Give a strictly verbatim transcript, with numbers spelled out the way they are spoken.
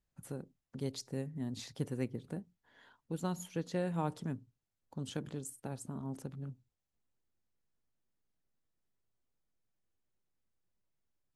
Katı geçti yani şirkete de girdi. O yüzden sürece hakimim. Konuşabiliriz istersen anlatabilirim.